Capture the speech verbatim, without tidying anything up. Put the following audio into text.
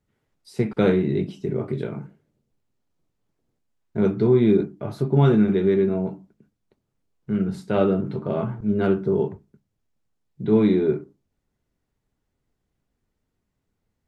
世界で生きてるわけじゃん。なんかどういう、あそこまでのレベルの、うん、スターダムとかになると、どういう